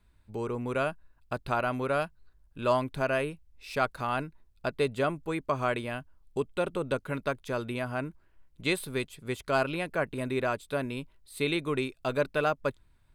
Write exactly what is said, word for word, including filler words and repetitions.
ਬੋਰੋਮੁਰਾ, ਅਥਾਰਾਮੁਰਾ, ਲੌਂਗਥਾਰਾਈ, ਸ਼ਾਖਾਨ ਅਤੇ ਜੰਮਪੁਈ ਪਹਾੜੀਆਂ ਉੱਤਰ ਤੋਂ ਦੱਖਣ ਤੱਕ ਚਲਦੀਆਂ ਹਨ, ਜਿਸ ਵਿੱਚ ਵਿਚਕਾਰਲੀਆਂ ਘਾਟੀਆਂ ਦੀ ਰਾਜਧਾਨੀ ਸਿਲੀਗੁੜੀ ਅਗਰਤਲਾ ਪੱਛ